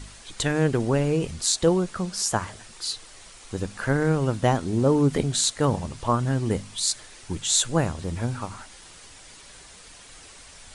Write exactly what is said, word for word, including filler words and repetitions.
He turned away in stoical silence, with a curl of that loathing scorn upon her lips which swelled in her heart.